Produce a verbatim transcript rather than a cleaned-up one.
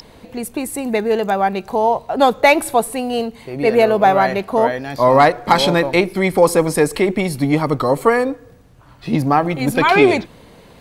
Please, please sing Baby Hello by Wandeko. No, thanks for singing Baby, Baby Hello, Hello by right. Wandeko. Right, nice all right, Passionate eight three four seven says, K Ps, do you have a girlfriend? He's married He's with married a kid. With